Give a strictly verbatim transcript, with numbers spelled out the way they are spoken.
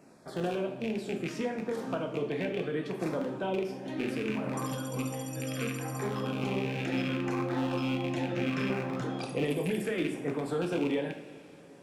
nacional era insuficiente para proteger los derechos fundamentales del ser humano. En el dos mil seis, el Consejo de Seguridad